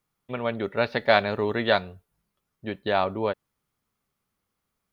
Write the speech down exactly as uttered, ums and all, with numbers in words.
นี่มันวันหยุดราชการนะรู้หรือยัง หยุดยาวด้วย